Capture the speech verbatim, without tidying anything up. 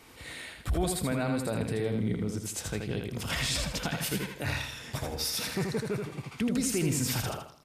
Prost, mein Name ist Daniel Täger, mir gegenüber sitzt Ricky Rick im Freistaat Eifel. Prost. Du bist wenigstens Vater.